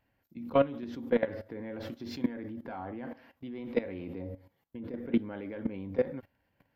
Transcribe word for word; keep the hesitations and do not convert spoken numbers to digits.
Il coniuge superstite nella successione ereditaria diventa erede, mentre prima legalmente